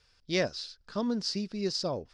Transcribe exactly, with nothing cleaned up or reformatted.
Yes, come and see for yourself.